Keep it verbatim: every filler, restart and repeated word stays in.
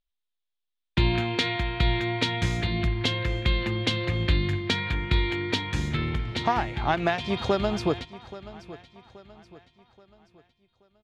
Hi, I'm Matthew Clemens with